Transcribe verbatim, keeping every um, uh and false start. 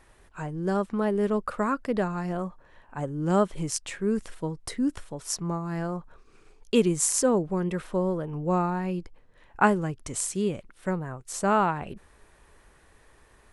I love my little crocodile. I love his truthful, toothful smile. It is so wonderful and wide. I like to see it from outside.